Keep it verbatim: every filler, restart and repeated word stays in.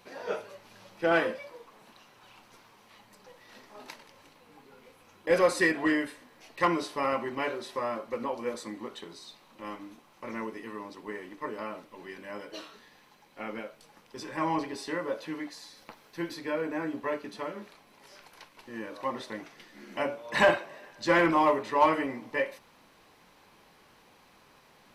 Okay. As I said, we've come this far, we've made it this far, but not without some glitches. Um, I don't know whether everyone's aware. You probably are aware now that uh, about, is it, how long was it, Sarah? About two weeks, two weeks ago now you broke your toe? Yeah, it's quite interesting. Uh, Jane and I were driving back